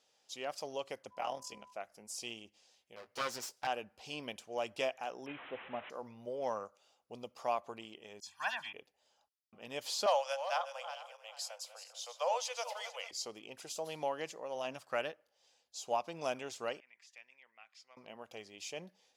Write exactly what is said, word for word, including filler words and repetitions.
So you have to look at the balancing effect and see, you know, does this added payment, will I get at least this much or more when the property is renovated? And if so, then that might make sense for you. So those are the three ways. So the interest-only mortgage or the line of credit, swapping lenders, right, and extending your maximum amortization,